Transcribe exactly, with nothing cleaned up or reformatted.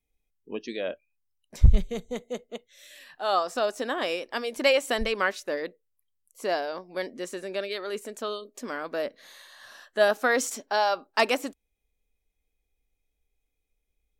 What you got? Oh, so tonight, I mean, today is Sunday, March third. So we're, this isn't going to get released until tomorrow. But the first, uh, I guess it's